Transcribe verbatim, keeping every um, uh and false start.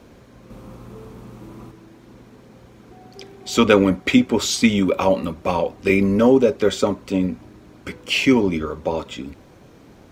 so that when people see you out and about, they know that there's something peculiar about you.